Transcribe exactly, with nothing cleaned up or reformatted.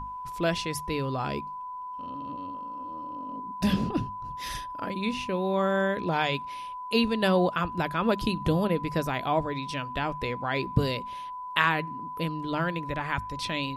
flesh is still like, mm, are you sure? Like, even though I'm like, I'm gonna keep doing it because I already jumped out there, right? But I am learning that I have to change